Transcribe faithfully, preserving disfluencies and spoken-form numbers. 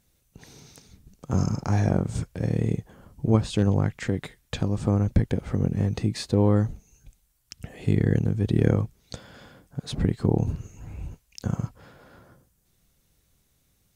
Uh, I have a Western Electric telephone I picked up from an antique store here in the video. That's pretty cool. Uh,